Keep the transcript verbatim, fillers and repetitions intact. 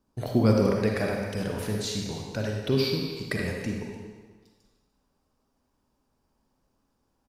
Un jugador de carácter ofensivo, talentoso y creativo.